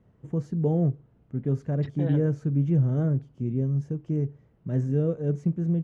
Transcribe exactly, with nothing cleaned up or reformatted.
fosse bom, porque os caras queriam subir de rank, queria não sei o quê. Mas eu, eu simplesmente